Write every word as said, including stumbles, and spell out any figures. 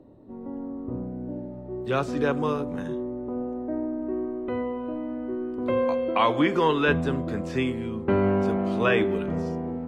Y'all see that mug, man? Are we gonna let them continue to play with us?